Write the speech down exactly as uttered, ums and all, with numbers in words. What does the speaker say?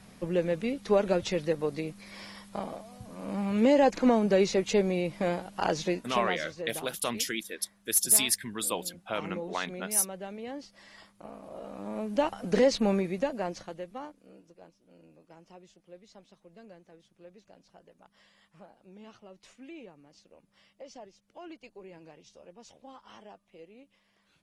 პრობლემები თუ არ გავჩერდებოდი. მე რა თქმა უნდა ისევ ჩემი აზრი აზრზე. If left untreated, this disease can result in permanent blindness. და დღეს მომივიდა განცხადება განთავისუფლების სამსახურიდან განთავისუფლების განცხადება. მე ახლა ვთვლი ამას რომ ეს არის პოლიტიკური ანგარიშწორება, სხვა არაფერი